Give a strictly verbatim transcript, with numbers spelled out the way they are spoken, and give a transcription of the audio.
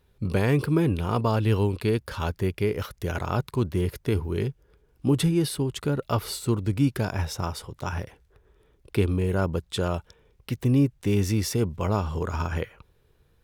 Bank میں نابالغوں کے کھاتے کے اختیارات کو دیکھتے ہوئے مجھے یہ سوچ کر افسردگی کا احساس ہوتا ہے کہ میرا بچہ کتنی تیزی سے بڑا ہو رہا ہے۔